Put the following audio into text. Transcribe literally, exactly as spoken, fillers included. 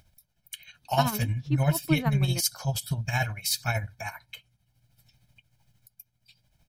Often, um, North Vietnamese coastal batteries fired back.